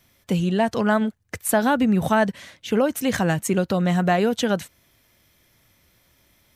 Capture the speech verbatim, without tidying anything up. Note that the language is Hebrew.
תהילת עולם קצרה במיוחד, שלא הצליחה להציל אותו מהבעיות שרדפו.